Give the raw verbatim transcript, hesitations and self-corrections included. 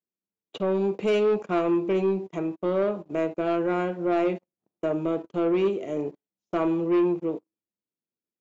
Chongpeng Kambing Temple, Margaret Rive Dormitory and Surin Road.